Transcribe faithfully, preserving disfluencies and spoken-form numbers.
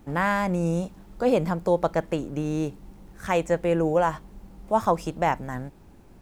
หน้านี้ก็เห็นทำตัวปกติดีใครจะไปรู้ล่ะว่าเขาคิดแบบนั้น